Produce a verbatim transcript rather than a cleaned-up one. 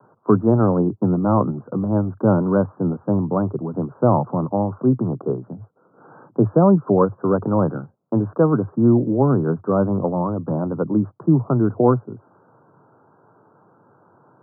for generally in the mountains a man's gun rests in the same blanket with himself on all sleeping occasions, they sallied forth to reconnoiter and discovered a few warriors driving along a band of at least two hundred horses.